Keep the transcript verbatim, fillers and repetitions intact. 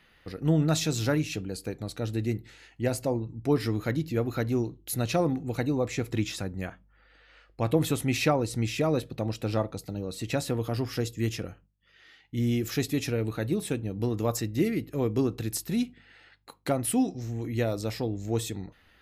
Ну, у нас сейчас жарище, блядь, стоит. У нас каждый день. Я стал позже выходить. Я выходил... Сначала выходил вообще в три часа дня. Потом все смещалось, смещалось, потому что жарко становилось. Сейчас я выхожу в шесть вечера. И в шесть вечера я выходил сегодня. Было двадцать девять... Ой, было тридцать три. К концу я зашел в восемь